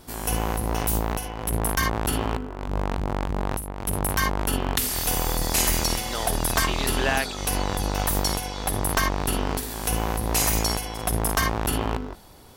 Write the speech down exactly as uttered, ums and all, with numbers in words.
No, Sirius Black.